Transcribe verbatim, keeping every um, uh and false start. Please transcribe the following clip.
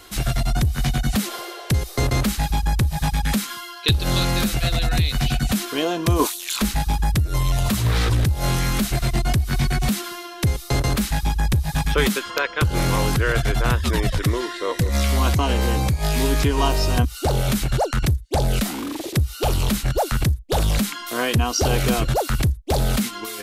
Get the fuck out of melee range. Braylon, move. So you said stack up, and while he's there at the dance, and he said move, so... That's what I thought I did. Move it to your left, Sam. Alright, now stack up.